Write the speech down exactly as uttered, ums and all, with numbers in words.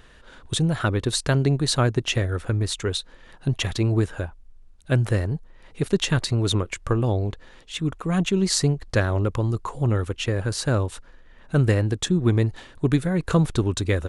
was in the habit of standing beside the chair of her mistress and chatting with her, and then, if the chatting was much prolonged, she would gradually sink down upon the corner of a chair herself, and then the two women would be very comfortable together,